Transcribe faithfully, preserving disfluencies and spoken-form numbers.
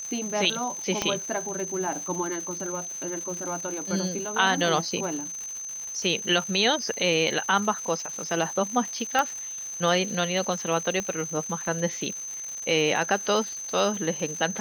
sin verlo sí, sí, como sí. extracurricular, como en el, conserva en el conservatorio, pero mm, sí lo veo ah, no, en la no, escuela. Sí. Sí, los míos, eh, ambas cosas. O sea, las dos más chicas no, hay, no han ido a conservatorio, pero los dos más grandes sí. Eh, acá todos, todos les encanta